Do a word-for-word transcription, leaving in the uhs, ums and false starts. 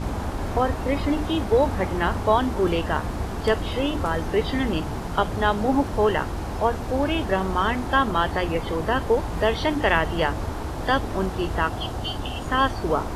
और कृष्ण की वो घटना कौन भूलेगा जब श्री बालकृष्ण ने अपना मुंह खोला और पूरे ब्रह्मांड का माता यशोदा को दर्शन करा दिया, तब उनकी ताकत का एहसास हुआ।